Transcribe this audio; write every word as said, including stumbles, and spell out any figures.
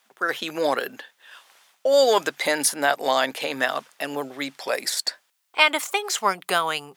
where he wanted, all of the pins in that line came out and were replaced. And if things weren't going